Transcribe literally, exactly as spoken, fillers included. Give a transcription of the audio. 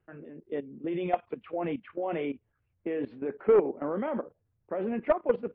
in, in leading up to twenty twenty is the coup. And remember, President Trump was the